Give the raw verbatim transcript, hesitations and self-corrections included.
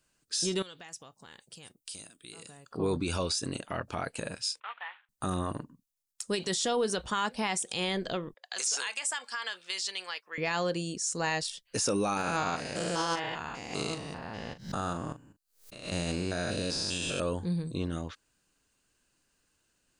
You're doing a basketball camp. Camp, yeah. Okay, cool. We'll be hosting it, our podcast. Okay. Um. Wait, the show is a podcast and a. So a I guess I'm kind of visioning like reality slash. It's a live. Uh, yeah. Um. And uh, show, mm-hmm. you know.